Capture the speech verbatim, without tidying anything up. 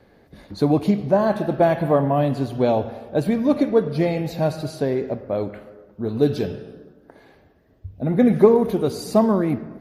So we'll keep that at the back of our minds as well as we look at what James has to say about religion. And I'm going to go to the summary